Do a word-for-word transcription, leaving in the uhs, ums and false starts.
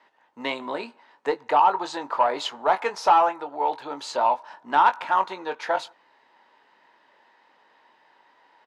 namely, that God was in Christ, reconciling the world to himself, not counting their trespasses.